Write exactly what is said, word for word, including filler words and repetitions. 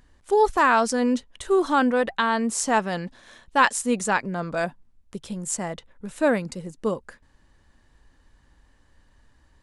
four thousand two hundred and seven. That's the exact number, the king said, referring to his book.